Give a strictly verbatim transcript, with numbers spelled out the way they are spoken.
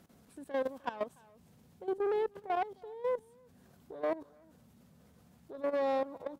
This is our little house. Isn't it precious? Little, little uh, old